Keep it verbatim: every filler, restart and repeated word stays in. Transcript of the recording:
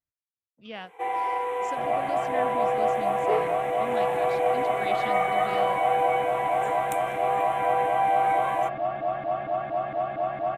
Yeah. So for the listener who's listening saying, "Oh my gosh, integration, the real